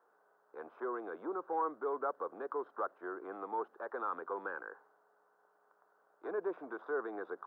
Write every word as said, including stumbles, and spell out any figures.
ensuring a uniform buildup of nickel structure in the most economical manner. In addition to serving as a